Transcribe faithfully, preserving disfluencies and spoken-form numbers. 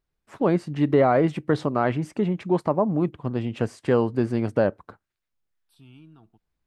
influência de ideais de personagens que a gente gostava muito quando a gente assistia os desenhos da época. Sim, não.